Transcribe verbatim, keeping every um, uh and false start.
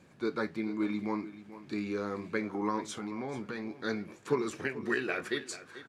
that they didn't really want the um, Bengal Lancer anymore, and, ben and Fuller's went, we'll have it.